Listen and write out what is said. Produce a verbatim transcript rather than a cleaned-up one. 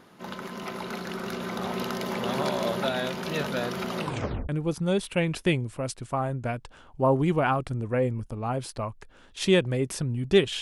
And it was no strange thing for us to find that while we were out in the rain with the livestock, she had made some new dish.